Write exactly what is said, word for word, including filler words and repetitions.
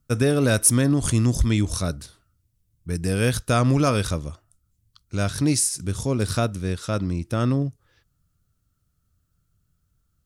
לסדר לעצמנו חינוך מיוחד, בדרך תעמולה רחבה. להכניס בכל אחד ואחד מאיתנו